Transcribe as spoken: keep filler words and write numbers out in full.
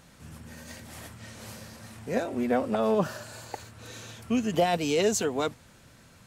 Yeah, we don't know who the daddy is or what